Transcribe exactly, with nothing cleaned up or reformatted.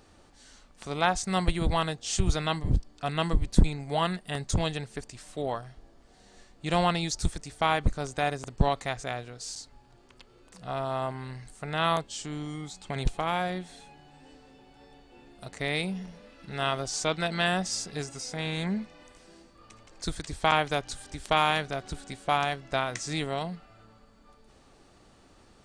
For the last number, you would want to choose a number a number between one and two hundred fifty-four. You don't want to use two fifty-five because that is the broadcast address. Um, for now, choose twenty-five. Okay. Now the subnet mask is the same. two fifty-five dot two fifty-five dot two fifty-five dot zero.